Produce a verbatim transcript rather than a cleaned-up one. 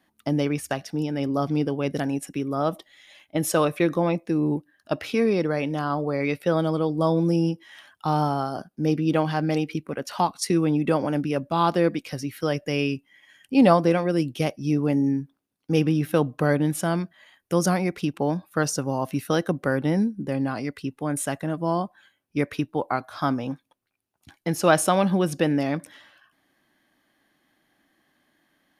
and they respect me and they love me the way that I need to be loved. And so if you're going through a period right now where you're feeling a little lonely, uh, maybe you don't have many people to talk to and you don't want to be a bother because you feel like they, you know, they don't really get you and maybe you feel burdensome. Those aren't your people. First of all, if you feel like a burden, they're not your people. And second of all, your people are coming. And so as someone who has been there,